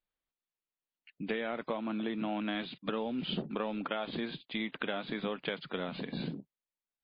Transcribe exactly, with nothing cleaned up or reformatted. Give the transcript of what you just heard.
They are commonly known as bromes, brome grasses, cheat grasses or chess grasses.